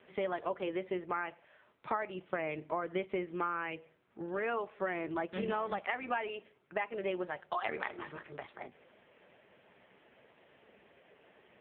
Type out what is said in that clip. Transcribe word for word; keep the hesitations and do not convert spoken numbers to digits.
say like, okay, this is my party friend or this is my real friend. Like, you know, like everybody back in the day was like, oh, everybody's my fucking best friend.